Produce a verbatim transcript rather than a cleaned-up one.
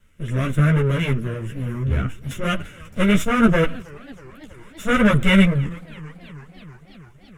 There's a lot of time and money involved, you know. Yeah. It's not, and it's not about, it's not about getting